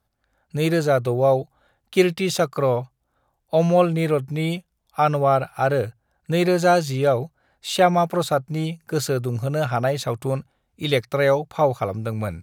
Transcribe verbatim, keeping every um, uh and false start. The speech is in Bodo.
नैरोजा द' आव कीर्ति चक्र, अमल नीरदनि आनवार आरो नैरोजा जि आव श्यामा प्रसादनि गोसो दुंहोनो हानाय सावथुन इलेक्ट्रायाव फाव खालामदोंमोन।